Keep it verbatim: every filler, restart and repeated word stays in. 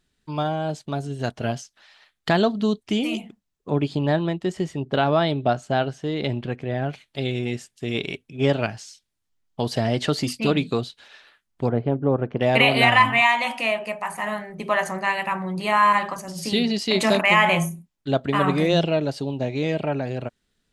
más, más desde atrás. Call of Duty Sí. originalmente se centraba en basarse en recrear este, guerras, o sea, hechos Sí. históricos. Por ejemplo, Cre- recrearon Guerras la... reales que, que pasaron, tipo la Segunda Guerra Mundial, cosas Sí, así. sí, sí, Hechos exacto. reales. La Primera Ah, ok. Guerra, la Segunda Guerra, la Guerra.